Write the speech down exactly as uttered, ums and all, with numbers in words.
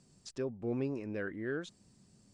still booming in their ears.